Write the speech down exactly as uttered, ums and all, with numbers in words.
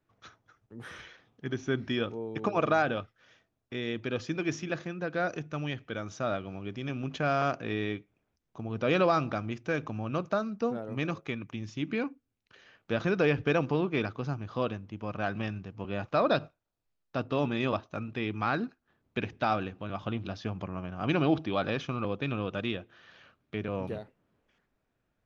en ese sentido. Es como Oh, raro. Eh, pero siento que sí la gente acá está muy esperanzada, como que tiene mucha, eh, como que todavía lo bancan, ¿viste? Como no tanto, claro. menos que en principio, pero la gente todavía espera un poco que las cosas mejoren, tipo realmente, porque hasta ahora está todo medio bastante mal, pero estable, bueno, bajo la inflación por lo menos. A mí no me gusta igual, ¿eh? Yo no lo voté y no lo votaría, pero Ya.